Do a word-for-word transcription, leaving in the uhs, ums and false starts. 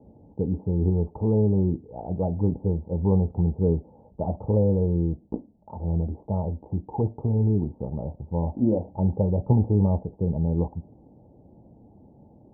that you see who have clearly, uh, like groups of, of runners coming through, that have clearly, I don't know, maybe started too quickly, we've talked about this before, yeah. and so they're coming through mile sixteen and they look